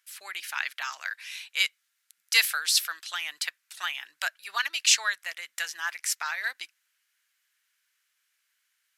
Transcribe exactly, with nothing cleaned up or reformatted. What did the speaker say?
forty-five dollars. It differs from plan to plan, but you want to make sure that it does not expire because